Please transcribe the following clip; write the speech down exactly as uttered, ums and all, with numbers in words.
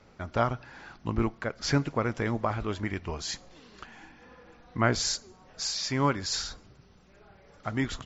número cento e quarenta e um barra dois mil e doze. Mas, senhores, amigos